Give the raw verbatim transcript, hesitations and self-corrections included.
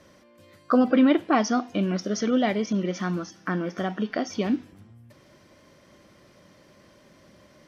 Como primer paso, en nuestros celulares ingresamos a nuestra aplicación